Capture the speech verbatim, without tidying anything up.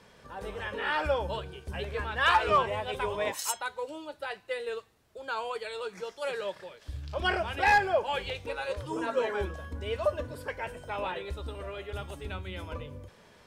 ¡A desgranarlo! Oye, hay que matarlo. Que yo vea. Hasta con un sartén, le doy, una olla le doy yo. Tú eres loco. Eh. ¡Vamos a romperlo! Oye, hay que darle tú una pregunta. ¿De dónde tú sacaste esta vaina? Eso se lo robé yo en la cocina mía, manín.